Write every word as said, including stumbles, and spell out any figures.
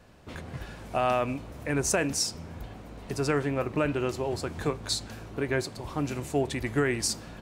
Um, in a sense, it does everything that a blender does, but also cooks, but it goes up to one hundred forty degrees.